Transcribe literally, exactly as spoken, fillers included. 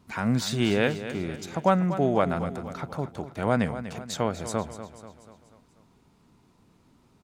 당시에 그 차관보와 나눴던 카카오톡 대화 내용 캡처해서